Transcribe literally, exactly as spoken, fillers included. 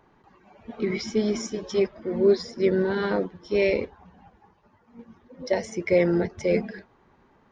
Ibisigisigi ku buzima bwe byasigaye mu mateka.